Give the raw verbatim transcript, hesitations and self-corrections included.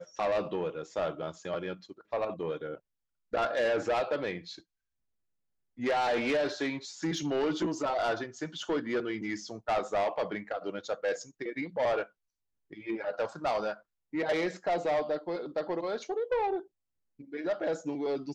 faladora, sabe? Uma senhorinha super faladora. É, exatamente. E aí a gente cismou de usar, a gente sempre escolhia no início um casal para brincar durante a peça inteira e ir embora. E até o final, né? E aí esse casal da, da coroa, eles foram embora. No meio da peça. Não, não